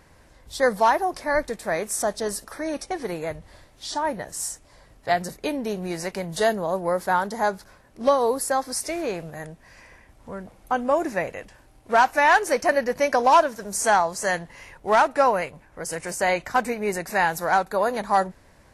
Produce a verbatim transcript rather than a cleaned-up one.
share vital character traits such as creativity and shyness. Fans of indie music in general were found to have low self-esteem and were unmotivated. Rap fans, they tended to think a lot of themselves and were outgoing. Researchers say country music fans were outgoing and hard